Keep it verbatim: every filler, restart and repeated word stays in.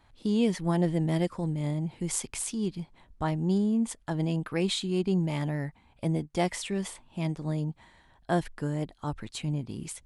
He is one of the medical men who succeed by means of an ingratiating manner in the dexterous handling of good opportunities.